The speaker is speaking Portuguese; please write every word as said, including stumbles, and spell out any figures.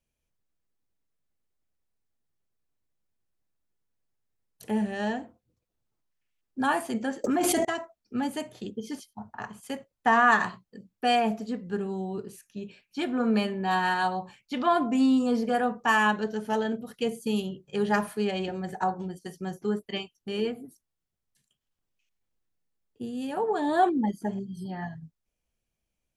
Aham. Nossa, então, mas você tá, mas aqui, deixa eu te falar, você tá perto de Brusque, de Blumenau, de Bombinhas, de Garopaba, eu tô falando porque, assim, eu já fui aí umas, algumas vezes, umas duas, três vezes, e eu amo essa região.